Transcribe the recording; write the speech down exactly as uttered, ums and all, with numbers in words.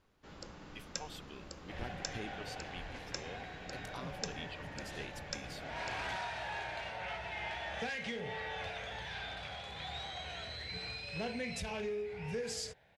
If possible, we'd like the papers that we withdraw, and after each of these dates, please. Thank you. Let me tell you, this